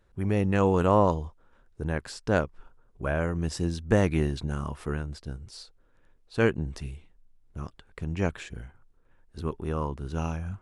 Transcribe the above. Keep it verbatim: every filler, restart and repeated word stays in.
We may know it all, the next step, where Missus Begg is now, for instance. Certainty, not conjecture, is what we all desire.